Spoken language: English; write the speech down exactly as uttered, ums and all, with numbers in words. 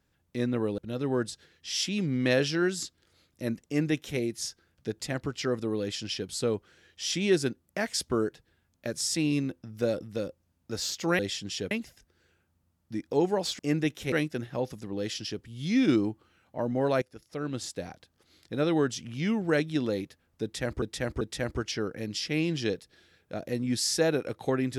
in the relationship. In other words, she measures and indicates the temperature of the relationship. So she is an expert at seeing the the the strength relationship, strength, the overall indicate strength and health of the relationship. You are more like the thermostat. In other words, you regulate the temper, temper, temperature and change it, uh, and you set it according to